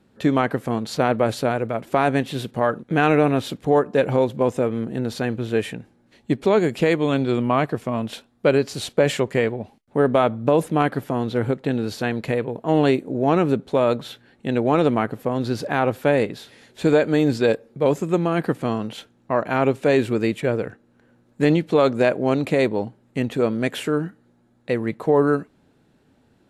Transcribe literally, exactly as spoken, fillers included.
two microphones side by side, about five inches apart, mounted on a support that holds both of them in the same position. You plug a cable into the microphones, but it's a special cable, whereby both microphones are hooked into the same cable. Only one of the plugs into one of the microphones is out of phase. So that means that both of the microphones are out of phase with each other. Then you plug that one cable into a mixer, a recorder,